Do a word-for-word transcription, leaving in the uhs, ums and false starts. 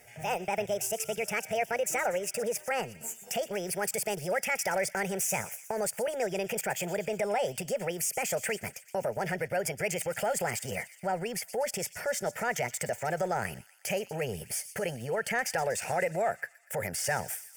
Then Bevan gave six-figure taxpayer-funded salaries to his friends. Tate Reeves wants to spend your tax dollars on himself. Almost forty million dollars in construction would have been delayed to give Reeves special treatment. Over one hundred roads and bridges were closed last year, while Reeves forced his personal projects to the front of the line. Tate Reeves, putting your tax dollars hard at work for himself.